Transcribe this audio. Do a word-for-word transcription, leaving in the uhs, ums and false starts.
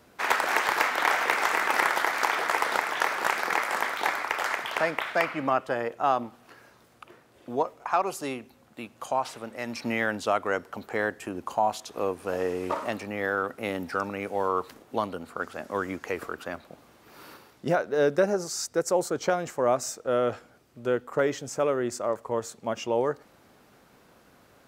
Thank, thank you, Mate. Um, what, how does the, the cost of an engineer in Zagreb compare to the cost of an engineer in Germany or London, for example, or U K, for example? Yeah, uh, that has, that's also a challenge for us. Uh, the Croatian salaries are, of course, much lower.